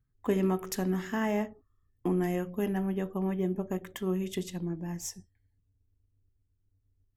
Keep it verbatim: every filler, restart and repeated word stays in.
Kwenye makutano haya unayokwenda moja kwa moja mpaka kituo hicho cha mabasi.